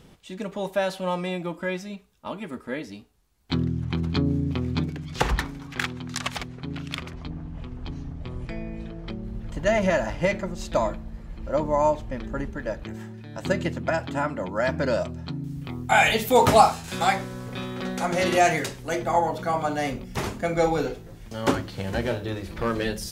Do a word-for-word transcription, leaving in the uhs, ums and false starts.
She's gonna pull a fast one on me and go crazy? I'll give her crazy. Today had a heck of a start, but overall it's been pretty productive. I think it's about time to wrap it up. Alright, it's four o'clock, Mike. I'm headed out here. Lake Darwin's calling my name. Come go with us. No, I can't. I gotta do these permits.